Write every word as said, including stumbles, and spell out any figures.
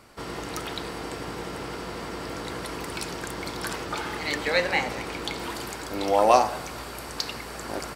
And enjoy the magic. And voila.